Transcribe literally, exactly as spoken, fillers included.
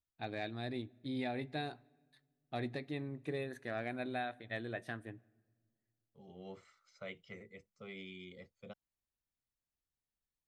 al Real Madrid. Y ahorita, ahorita ¿quién crees que va a ganar la final de la Champions? Uf, sabes que estoy esperando.